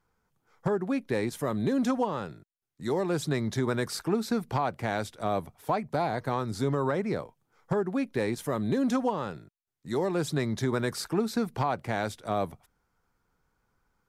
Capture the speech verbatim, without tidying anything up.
Heard weekdays from noon to one. You're listening to an exclusive podcast of Fight Back on Zoomer Radio. Heard weekdays from noon to one. You're listening to an exclusive podcast of